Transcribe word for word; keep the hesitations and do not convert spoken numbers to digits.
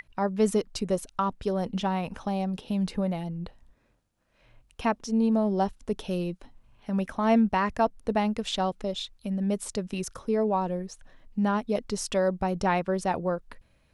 our visit to this opulent giant clam came to an end. Captain Nemo left the cave, and we climbed back up the bank of shellfish in the midst of these clear waters, not yet disturbed by divers at work.